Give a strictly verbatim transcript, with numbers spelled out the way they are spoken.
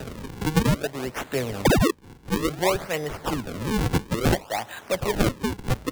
Remember the experience. Your boyfriend is cheating. You get that, but you